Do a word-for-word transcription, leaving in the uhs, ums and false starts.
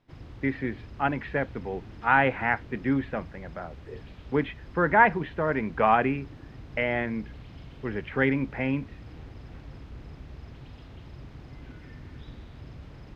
This is unacceptable. I have to do something about this. Which, for a guy who starred in Gotti and, what is it, Trading Paint,